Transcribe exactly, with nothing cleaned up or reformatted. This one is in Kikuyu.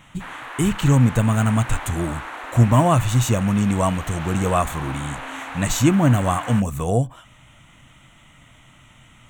ikilomita magana matatu kuma wabici cia munini wa mutongoria wa bururi na cie mwena wa umotho